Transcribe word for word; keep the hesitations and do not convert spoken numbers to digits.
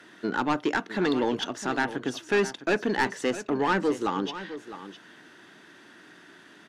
about the upcoming launch of South Africa's first open-access arrivals lounge.